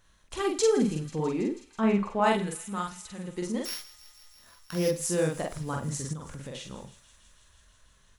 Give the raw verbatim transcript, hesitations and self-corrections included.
Can I do anything for you? I inquired in the smartest tone of business. I observed that politeness is not professional.